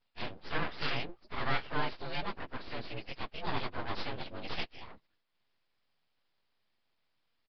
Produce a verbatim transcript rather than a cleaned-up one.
Sargent trabaja estudiando la proporción significativa de la población del municipio.